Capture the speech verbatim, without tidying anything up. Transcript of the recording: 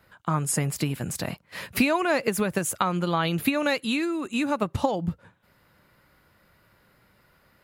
on Saint Stephen's Day. Fiona is with us on the line. Fiona, you, you have a pub.